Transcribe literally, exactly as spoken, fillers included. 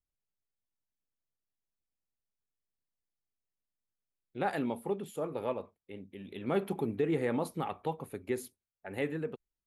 لا، المفروض السؤال ده غلط. ال- ال- الميتوكوندريا هي مصنع الطاقه في الجسم، يعني هي دي اللي